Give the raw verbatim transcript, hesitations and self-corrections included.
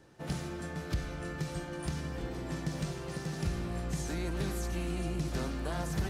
Син людський до нас